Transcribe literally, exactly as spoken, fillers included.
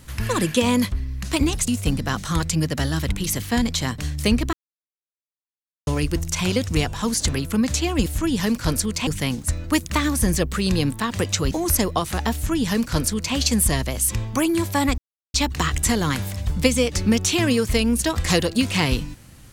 Not again. But next you think about parting with a beloved piece of furniture, think about with tailored reupholstery from Materia free home consultation things. With thousands of premium fabric choice, also offer a free home consultation service. Bring your furniture back to life. Visit material things dot co dot U K.